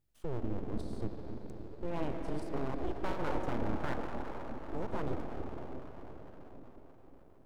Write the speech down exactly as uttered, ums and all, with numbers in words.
术模式。因为其实呢，一般来讲的话，如果你